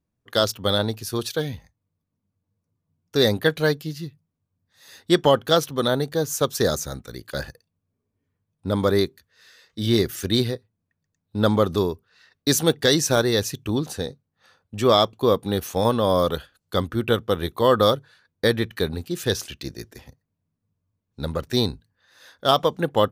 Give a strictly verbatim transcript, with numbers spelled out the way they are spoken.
Podcast بنانے کی سوچ رہے ہیں تو اینکر ٹرائی کیجیے۔ یہ پوڈ کاسٹ بنانے کا سب سے آسان طریقہ ہے۔ نمبر ایک، یہ فری ہے۔ نمبر دو، اس میں کئی سارے ایسے ٹولز ہیں جو آپ کو اپنے فون اور کمپیوٹر پر ریکارڈ اور ایڈٹ کرنے کی فیسلٹی دیتے ہیں۔ نمبر تین، آپ اپنے پوڈ